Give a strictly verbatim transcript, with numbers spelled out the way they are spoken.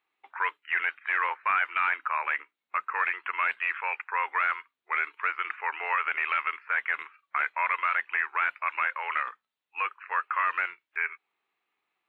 Crook Unit zero five nine calling. According to my default program, when imprisoned for more than eleven seconds, I automatically rat on my owner. Look for Carmen in...